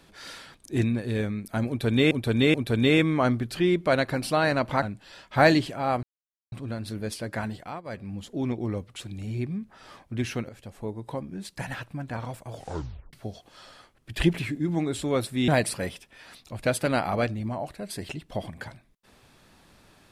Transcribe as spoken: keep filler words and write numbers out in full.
in ähm, einem Unternehmen, Unternehmen, Unternehmen, einem Betrieb, bei einer Kanzlei, einer Praxis, Heiligabend und an Silvester gar nicht arbeiten muss, ohne Urlaub zu nehmen und das schon öfter vorgekommen ist, dann hat man darauf auch Anspruch. Betriebliche Übung ist sowas wie Sicherheitsrecht, auf das dann der Arbeitnehmer auch tatsächlich pochen kann.